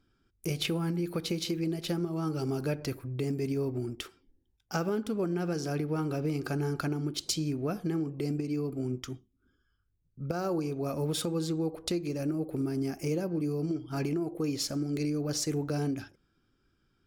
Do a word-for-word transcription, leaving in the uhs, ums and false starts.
Ekiwandiiko ky'ekibiina ky'amawanga amagatte ku ddembe ly'obuntu. Abantu bonna bazaalibwa nga beenkanankana mu kitiibwa ne mu ddembe ly'obuntu. Baaweebwa obusobozi bw'okutegeera n'okumanya era buli omu alina okweyisa mu ngeri y'obwasseruganda.